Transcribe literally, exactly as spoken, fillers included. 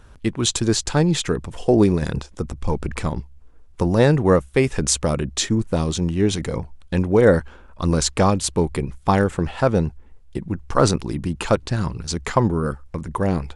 It was to this tiny strip of Holy Land that the Pope had come, the land where a faith had sprouted two thousand years ago, and where, unless God spoke in fire from heaven, it would presently be cut down as a cumberer of the ground.